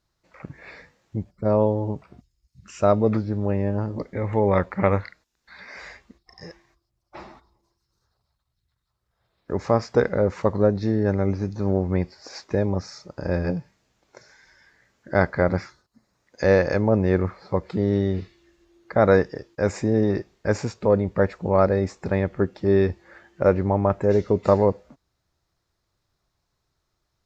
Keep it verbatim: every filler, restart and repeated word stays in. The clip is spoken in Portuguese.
Então, sábado de manhã eu vou lá, cara. Eu faço te- eh, faculdade de análise e desenvolvimento de sistemas. É... Ah, cara, é, é maneiro. Só que, cara, esse, essa história em particular é estranha porque era de uma matéria que eu tava